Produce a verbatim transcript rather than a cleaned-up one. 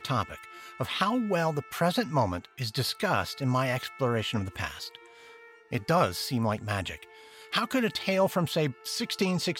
topic of how well the present moment is discussed in my exploration of the past. It does seem like magic. How could a tale from, say, sixteen